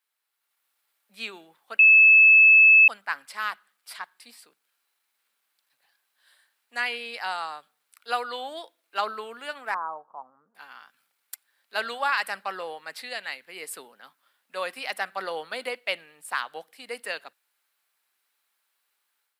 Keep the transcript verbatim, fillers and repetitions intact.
ยิวคนคนต่างชาติชัดที่สุดในเอ่อเรารู้เรารู้เรื่องราวของอ่าเรารู้ว่าอาจารย์เปาโลมาเชื่อในพระเยซูเนาะโดยที่อาจารย์เปาโลไม่ได้เป็นสาวกที่ได้เจอกับ